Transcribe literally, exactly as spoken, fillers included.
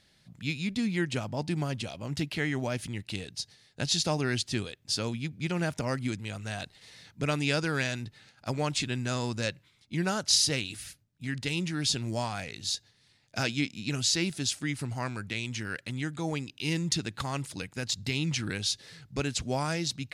You you do your job. I'll do my job. I'm going to take care of your wife and your kids. That's just all there is to it. So you, you don't have to argue with me on that. But on the other end, I want you to know that you're not safe. You're dangerous and wise. Uh, you, you know, safe is free from harm or danger, and you're going into the conflict. That's dangerous, but it's wise because